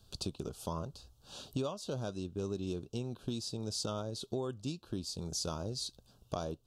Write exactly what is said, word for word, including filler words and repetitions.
particular font. You also have the ability of increasing the size or decreasing the size by